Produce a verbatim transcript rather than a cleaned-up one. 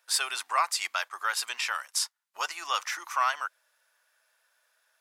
Episode is brought to you by Progressive Insurance. Whether you love true crime or...